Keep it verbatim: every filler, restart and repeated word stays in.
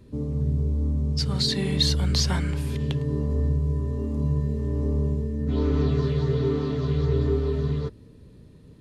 So süß und sanft.